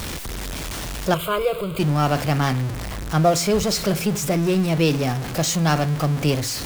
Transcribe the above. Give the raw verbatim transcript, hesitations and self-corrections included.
La falla continuava cremant, amb els seus esclafits de llenya vella que sonaven com tirs.